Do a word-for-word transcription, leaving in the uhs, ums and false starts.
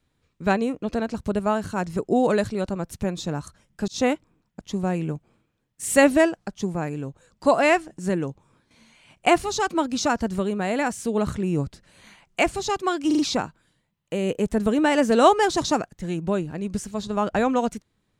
ואני נותנת לך פה דבר אחד, והוא הולך להיות המצפן שלך. קשה? התשובה היא לא. סבל? התשובה היא לא. כואב? זה לא. איפה שאת מרגישה את הדברים האלה, אסור לך להיות. איפה שאת מרגישה את הדברים האלה, זה לא אומר שעכשיו, תראי, בואי, אני בסופו של דבר, היום לא רציתי